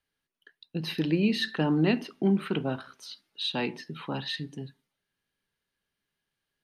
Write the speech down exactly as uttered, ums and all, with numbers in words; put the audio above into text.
It ferlies kaam net ûnferwachts, seit de foarsitter.